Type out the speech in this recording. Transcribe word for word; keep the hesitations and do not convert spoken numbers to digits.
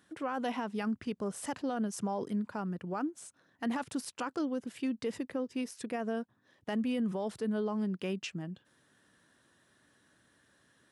I'd rather have young people settle on a small income at once and have to struggle with a few difficulties together than be involved in a long engagement.